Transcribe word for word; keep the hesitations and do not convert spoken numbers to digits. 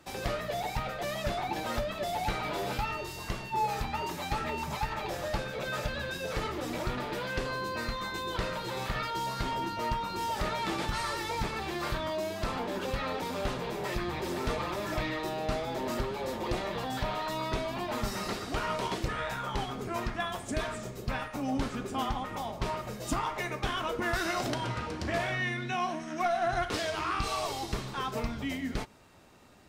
Talking about a burial one, ain't no work at all, I believe.